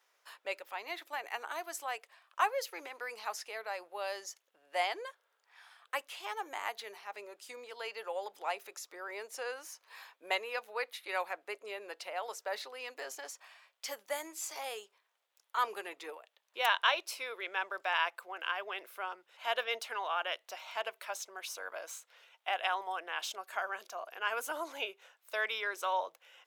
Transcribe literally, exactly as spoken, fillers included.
make a financial plan. And I was like, I was remembering how scared I was then. I can't imagine having accumulated all of life experiences, many of which, you know, have bitten you in the tail, especially in business, to then say, I'm going to do it. Yeah, I too remember back when I went from head of internal audit to head of customer service at Alamo National Car Rental, and I was only thirty years old.